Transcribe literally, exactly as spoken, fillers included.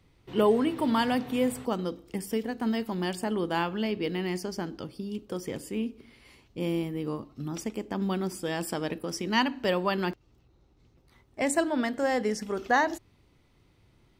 Lo único malo aquí es cuando estoy tratando de comer saludable y vienen esos antojitos y así. Eh, digo, no sé qué tan bueno sea saber cocinar, pero bueno, es el momento de disfrutar.